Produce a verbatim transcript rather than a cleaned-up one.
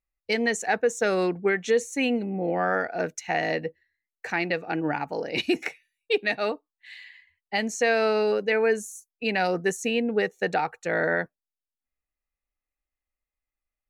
in this episode, we're just seeing more of Ted kind of unraveling, you know? And so there was, you know, the scene with the doctor.